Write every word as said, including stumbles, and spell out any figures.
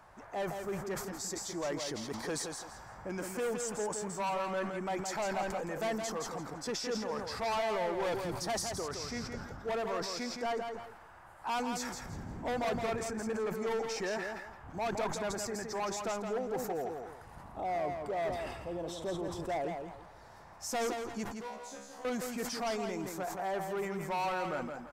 every different situation, because in the field sports environment you may turn up at an event or a competition or a trial or a working test or a shoot, whatever, a shoot day, and oh my god, it's in the middle of Yorkshire, my dog's never seen a dry stone wall before. Oh god, they're going to struggle today. So you've got to proof your training for every environment.